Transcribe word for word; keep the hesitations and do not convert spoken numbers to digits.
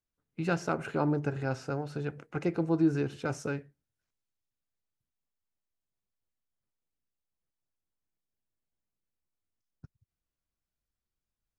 E já sabes realmente a reação, ou seja, para que é que eu vou dizer? Já sei.